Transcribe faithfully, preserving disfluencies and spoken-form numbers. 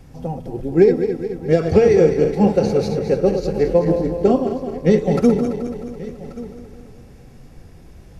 Pour doubler, mais après, de trente à soixante-quatorze, ça fait pas beaucoup de temps, mais on double.